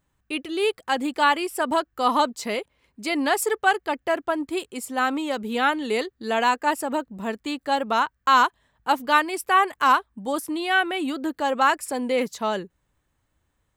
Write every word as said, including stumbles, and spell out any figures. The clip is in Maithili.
इटलीक अधिकारीसभक कहब छै जे नस्र पर कट्टरपन्थी इस्लामी अभियान लेल लड़ाकासभक भर्ती करबा आ अफगानिस्तान आ बोस्निया मे युद्ध करबाक सन्देह छल।